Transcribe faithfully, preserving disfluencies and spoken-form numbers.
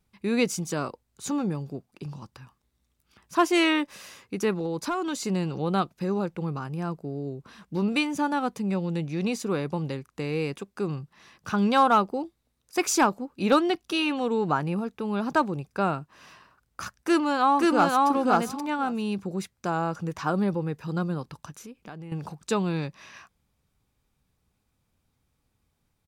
이게 진짜 숨은 명곡인 것 같아요. 사실 이제 뭐 차은우 씨는 워낙 배우 활동을 많이 하고 문빈 사나 같은 경우는 유닛으로 앨범 낼 때 조금 강렬하고 섹시하고 이런 느낌으로 많이 활동을 하다 보니까 가끔은 어, 그 아스트로만의 청량함이 보고 싶다. 근데 다음 앨범에 변하면 어떡하지? 라는 걱정을